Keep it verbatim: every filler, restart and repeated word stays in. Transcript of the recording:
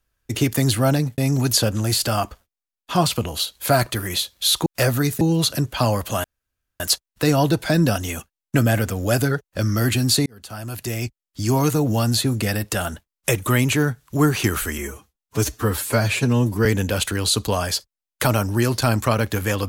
To keep things running, things would suddenly stop. Hospitals, factories, schools, everything, schools and power plants, they all depend on you. No matter the weather, emergency, or time of day, you're the ones who get it done. At Grainger, we're here for you with professional-grade industrial supplies. Count on real-time product availability